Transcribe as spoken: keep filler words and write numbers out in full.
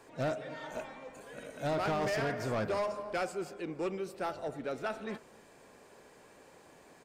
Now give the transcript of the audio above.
Herr, Herr Chaos, reden Sie weiter. Doch, dass es im Bundestag auch wieder sachlich